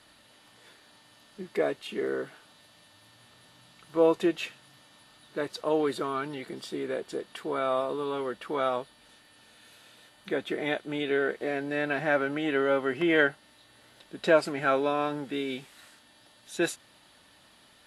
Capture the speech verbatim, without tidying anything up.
You've got your voltage. That's always on. You can see that's at twelve, a little over twelve. Got your amp meter, and then I have a meter over here that tells me how long the system